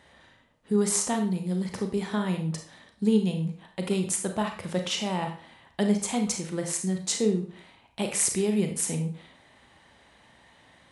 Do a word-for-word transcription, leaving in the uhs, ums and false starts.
who was standing a little behind, leaning against the back of a chair, an attentive listener too, experiencing